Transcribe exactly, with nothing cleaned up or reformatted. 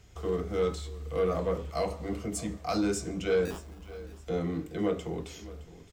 gehört, oder aber auch im Prinzip alles im Jazz, ähm, immer tot.